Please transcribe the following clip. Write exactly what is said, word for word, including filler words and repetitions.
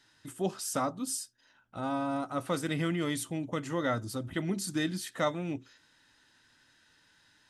forçados a, a fazerem reuniões com, com advogados, sabe? Porque muitos deles ficavam